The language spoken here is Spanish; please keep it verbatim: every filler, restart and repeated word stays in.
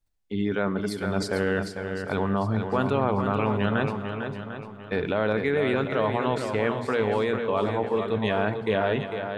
Y realmente suelen hacer algunos encuentros, algunas reuniones. Eh, la verdad que debido al trabajo no siempre voy en todas las oportunidades que hay.